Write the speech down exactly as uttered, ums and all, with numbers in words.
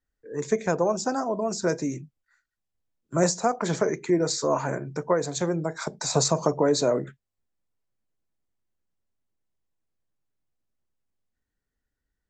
الفكره ضمان سنه وضمان سنتين. ما يستحقش الفرق الكبير ده الصراحه. يعني انت كويس، انا شايف انك خدت صفقه كويسه قوي.